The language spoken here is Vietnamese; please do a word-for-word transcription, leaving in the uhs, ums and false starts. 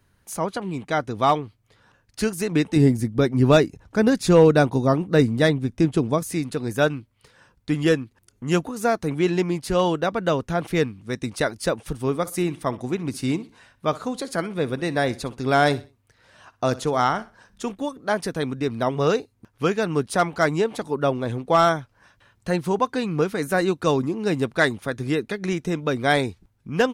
sáu trăm nghìn ca tử vong. Trước diễn biến tình hình dịch bệnh như vậy, các nước châu Âu đang cố gắng đẩy nhanh việc tiêm chủng vaccine cho người dân. Tuy nhiên, nhiều quốc gia thành viên Liên minh châu Âu đã bắt đầu than phiền về tình trạng chậm phân phối vaccine phòng covid mười chín và không chắc chắn về vấn đề này trong tương lai. Ở châu Á, Trung Quốc đang trở thành một điểm nóng mới, với gần một trăm ca nhiễm trong cộng đồng ngày hôm qua. Thành phố Bắc Kinh mới phải ra yêu cầu những người nhập cảnh phải thực hiện cách ly thêm bảy ngày, nâng